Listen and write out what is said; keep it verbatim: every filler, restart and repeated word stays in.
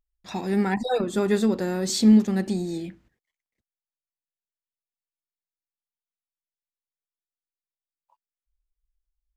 好，就马上有之后就是我的心目中的第一。